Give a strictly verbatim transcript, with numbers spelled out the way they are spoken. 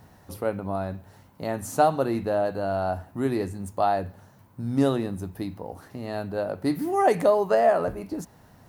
A friend of mine, and somebody that uh, really has inspired millions of people. And uh, before I go there, let me just